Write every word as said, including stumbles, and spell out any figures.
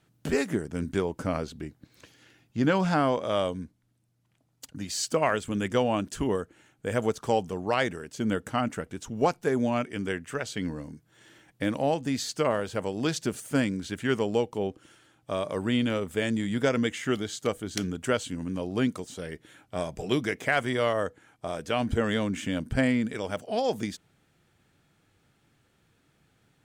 bigger than Bill Cosby. You know how um, these stars, when they go on tour, they have what's called the rider. It's in their contract. It's what they want in their dressing room. And all these stars have a list of things. If you're the local uh, arena, venue, you got to make sure this stuff is in the dressing room. And the link will say uh, Beluga Caviar, uh, Dom Perignon Champagne. It'll have all of these.